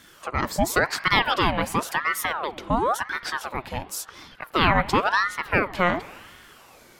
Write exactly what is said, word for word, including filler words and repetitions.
Perhaps in search, but every day my sister will send me toys and pictures of her kids, of their activities, of her cat.